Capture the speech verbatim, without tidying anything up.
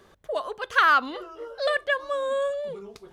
ผัวอุปถัมภ์เลิศนะมึง